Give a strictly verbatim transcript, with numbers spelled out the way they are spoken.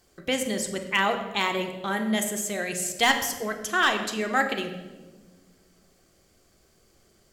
business without adding unnecessary steps or time to your marketing